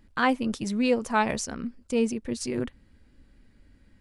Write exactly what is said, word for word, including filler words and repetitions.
I think he's real tiresome, Daisy pursued.